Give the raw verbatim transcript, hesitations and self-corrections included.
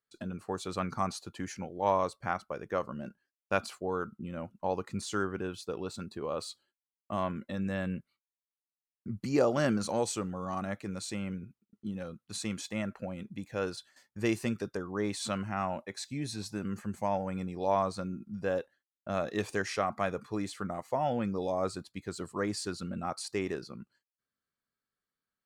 and enforces unconstitutional laws passed by the government. That's for, you know, all the conservatives that listen to us. Um, and then B L M is also moronic in the same, you know, the same standpoint, because they think that their race somehow excuses them from following any laws, and that uh, if they're shot by the police for not following the laws, it's because of racism and not statism.